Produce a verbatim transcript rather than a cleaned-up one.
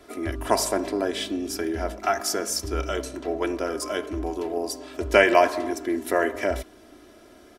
Looking at cross ventilation, so you have access to openable windows, openable doors. The daylighting has been very careful.